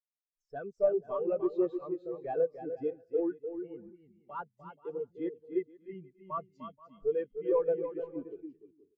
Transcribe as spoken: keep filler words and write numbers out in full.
Samsung বাংলাদেশে Samsung Galaxy Z fold তিন পাঁচ জি এবং জেড ফ্লিপ তিন পাঁচ জি ফোনের প্রি অর্ডার নিতে শুরু করেছে।